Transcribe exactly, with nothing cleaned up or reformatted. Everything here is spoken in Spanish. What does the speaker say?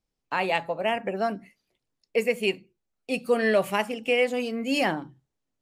Ay, a cobrar, perdón. Es decir, y con lo fácil que es hoy en día